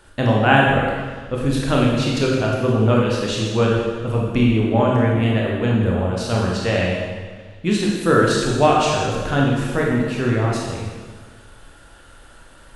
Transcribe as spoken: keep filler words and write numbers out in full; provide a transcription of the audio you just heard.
Emma Ladbruk, of whose coming she took as little notice as she would of a bee wandering in at a window on a summer's day, used at first to watch her with a kind of frightened curiosity.